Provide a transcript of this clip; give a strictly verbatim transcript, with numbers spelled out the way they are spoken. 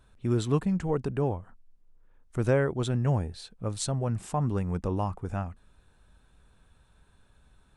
He was looking toward the door, for there was a noise of someone fumbling with the lock without.